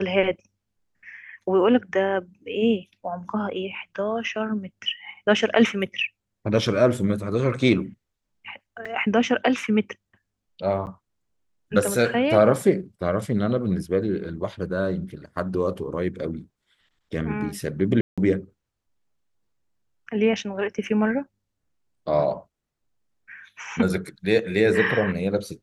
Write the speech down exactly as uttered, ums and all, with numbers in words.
الهادي. وبيقولك ده ايه وعمقها ايه، حداشر متر، حداشر ألف متر. حداشر ألف متر، حداشر كيلو. حداشر ألف متر. اه. انت بس متخيل؟ تعرفي تعرفي ان انا بالنسبه لي البحر ده يمكن لحد وقت قريب قوي كان مم. بيسبب لي فوبيا. ليه؟ عشان غرقت فيه مرة. اه. انا ذك... ليا ليا ذكرى ان هي لبست